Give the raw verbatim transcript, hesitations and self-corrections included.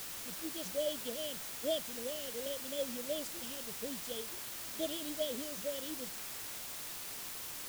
If you just wave your hand once in a while to let me know you're listening, I'd appreciate it. But anyway, here's what he was